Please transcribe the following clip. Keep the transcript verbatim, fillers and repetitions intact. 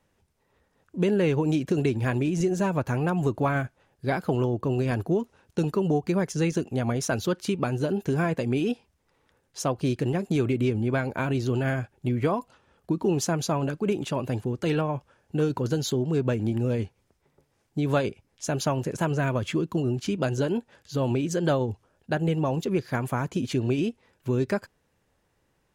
Bên lề hội nghị thượng đỉnh Hàn Mỹ diễn ra vào tháng năm vừa qua, gã khổng lồ công nghệ Hàn Quốc từng công bố kế hoạch xây dựng nhà máy sản xuất chip bán dẫn thứ hai tại Mỹ. Sau khi cân nhắc nhiều địa điểm như bang Arizona, New York, cuối cùng Samsung đã quyết định chọn thành phố Taylor, nơi có dân số mười bảy nghìn người. Như vậy, Samsung sẽ tham gia vào chuỗi cung ứng chip bán dẫn do Mỹ dẫn đầu, đặt nền móng cho việc khám phá thị trường Mỹ với các